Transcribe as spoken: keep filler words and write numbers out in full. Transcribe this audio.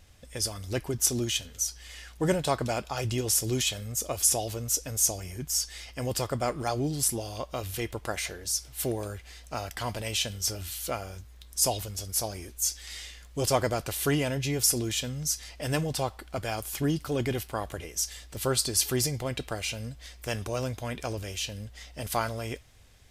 is on liquid solutions. We're going to talk about ideal solutions of solvents and solutes, and we'll talk about Raoult's law of vapor pressures for uh, combinations of uh, solvents and solutes. We'll talk about the free energy of solutions, and then we'll talk about three colligative properties. The first is freezing point depression, then boiling point elevation, and finally